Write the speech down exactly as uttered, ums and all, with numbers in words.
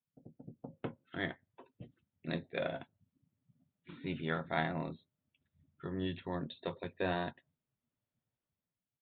Alright, like the C P R files from uTorrent, stuff like that.